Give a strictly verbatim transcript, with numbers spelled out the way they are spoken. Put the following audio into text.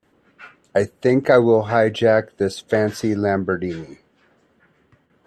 I think I will hijack this fancy Lamborghini.